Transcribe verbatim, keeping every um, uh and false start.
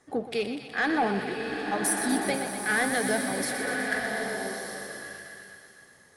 cooking and laundry, housekeeping and other housework.